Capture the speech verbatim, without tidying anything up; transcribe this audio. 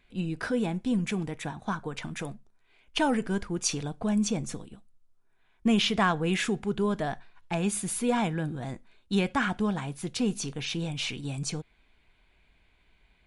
与科研并重的转化过程中，赵日格图起了关键作用。内师大为数不多的 S C I 论文也大多来自这几个实验室研究。